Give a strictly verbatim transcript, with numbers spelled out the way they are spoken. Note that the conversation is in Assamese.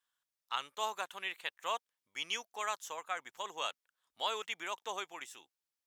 আন্তঃগাঁথনিৰ ক্ষেত্ৰত বিনিয়োগ কৰাত চৰকাৰ বিফল হোৱাত মই অতি বিৰক্ত হৈ পৰিছোঁ।